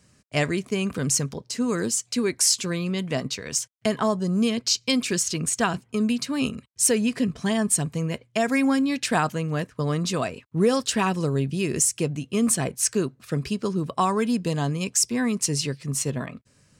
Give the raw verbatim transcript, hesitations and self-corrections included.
Everything from simple tours to extreme adventures and all the niche, interesting stuff in between. So you can plan something that everyone you're traveling with will enjoy. Real traveler reviews give the inside scoop from people who've already been on the experiences you're considering.